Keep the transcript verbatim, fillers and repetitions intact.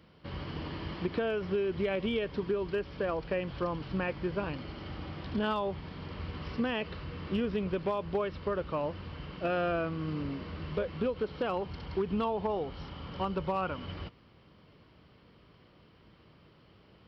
because the, the idea to build this cell came from SMAC Design. Now SMAC, using the Bob Boyce protocol, um, but built a cell with no holes on the bottom.